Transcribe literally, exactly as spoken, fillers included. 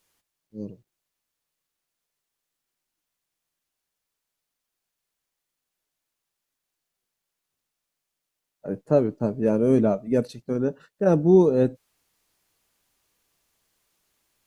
Doğru. Evet, tabii tabii yani öyle abi. Gerçekten öyle. Yani bu e,